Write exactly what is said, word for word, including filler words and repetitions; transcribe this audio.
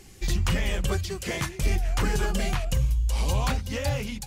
You can, but you can't get rid of me. Oh yeah, he